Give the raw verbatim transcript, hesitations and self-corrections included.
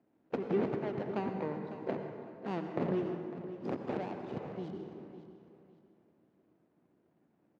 Produced by the founders and free. Scratch free.